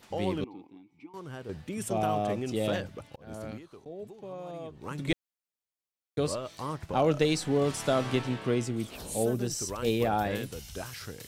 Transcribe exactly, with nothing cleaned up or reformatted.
All in all, John had a decent but, outing in yeah. Feb. Uh, hope uh, to get because our days world start getting crazy with all this A I.